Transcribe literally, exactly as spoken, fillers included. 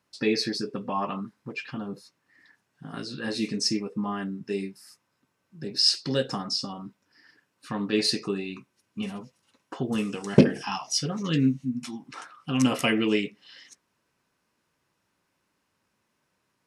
spacers at the bottom, which kind of, uh, as, as you can see with mine, they've they've split on some from basically, you know, pulling the record out. So I don't really, I don't know if I really